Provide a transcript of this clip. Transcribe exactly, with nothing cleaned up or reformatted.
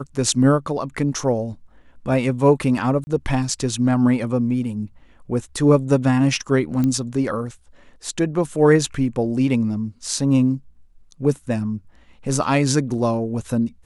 this miracle of control by evoking out of the past his memory of a meeting with two of the vanished great ones of the earth, stood before his people leading them, singing with them, his eyes aglow with an